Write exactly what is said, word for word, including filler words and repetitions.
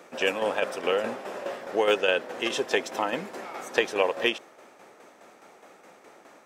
in general had to learn were that Asia takes time, it takes a lot of patience.